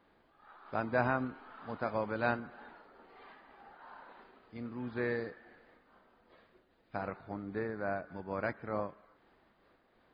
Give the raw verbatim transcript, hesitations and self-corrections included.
بنده هم متقابلا این روز فرخنده و مبارک را